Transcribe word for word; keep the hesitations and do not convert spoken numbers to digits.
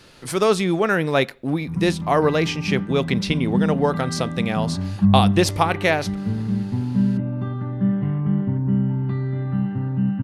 For those of you wondering, like, we this our relationship will continue. We're going to work on something else. Uh, this podcast